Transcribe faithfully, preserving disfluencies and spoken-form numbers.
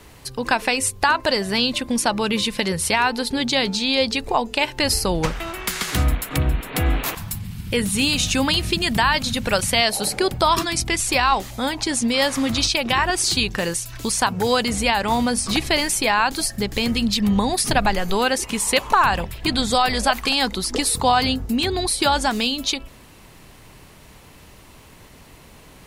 O café está presente com sabores diferenciados no dia a dia de qualquer pessoa. Existe uma infinidade de processos que o tornam especial antes mesmo de chegar às xícaras. Os sabores e aromas diferenciados dependem de mãos trabalhadoras que separam e dos olhos atentos que escolhem minuciosamente